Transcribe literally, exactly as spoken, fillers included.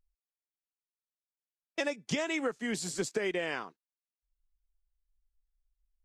And again, he refuses to stay down.